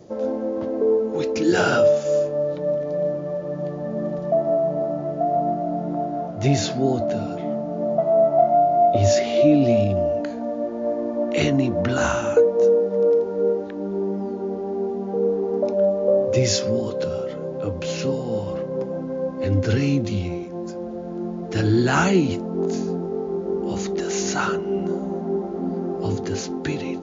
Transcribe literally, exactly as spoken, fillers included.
with love. This water is healing any blood. This water absorb and radiate the light of the sun, of the spirit.